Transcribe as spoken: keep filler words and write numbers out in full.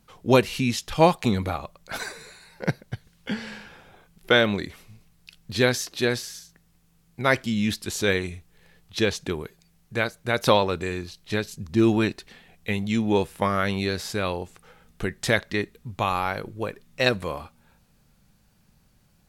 what he's talking about. Family, just, just, Nike used to say, just do it. That's, that's all it is. Just do it, and you will find yourself protected by whatever